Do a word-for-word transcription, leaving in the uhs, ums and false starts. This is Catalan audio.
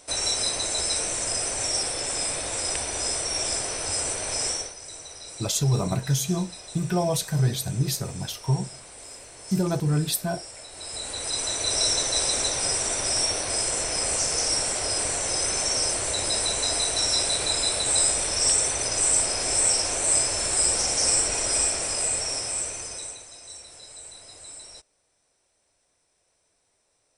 La seva demarcació inclou els carrers de Mister Mascó i del naturalista